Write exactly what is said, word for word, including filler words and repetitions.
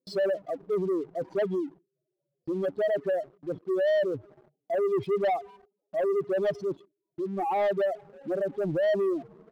الطفل الثدي ثم ترك باختياره أو لشبع أو لتنفس ثم عاد مرة ثانية